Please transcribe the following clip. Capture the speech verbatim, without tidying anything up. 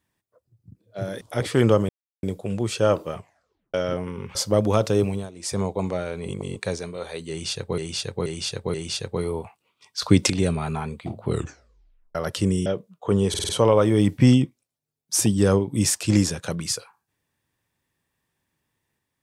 Uh, actually ndo amenikumbusha hapa um, sababu hata yeye mwenyewe alisema kwamba ni, ni kazi ambayo haijaisha kwa isha kwa isha kwa isha kwa hiyo sikuitilia maanani kiukweli. Lakini uh, kwenye swala la U A P sijaisikiliza kabisa.